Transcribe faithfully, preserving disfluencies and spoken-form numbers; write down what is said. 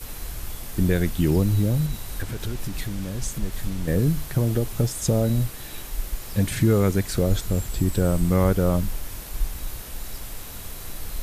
in der Region hier. Er vertritt die Kriminellsten der Kriminellen, kann man glaube ich fast sagen. Entführer, Sexualstraftäter, Mörder.